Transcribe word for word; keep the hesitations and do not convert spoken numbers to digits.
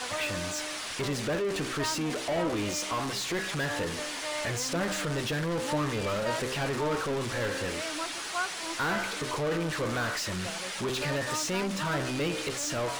it is better to proceed always on the strict method, and start from the general formula of the categorical imperative. Act according to a maxim, which can at the same time make itself